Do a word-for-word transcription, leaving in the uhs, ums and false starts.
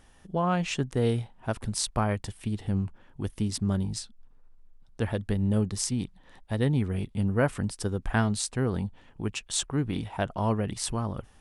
Why should they have conspired to feed him with these moneys? There had been no deceit, at any rate in reference to the pound sterling which Scrooby had already swallowed.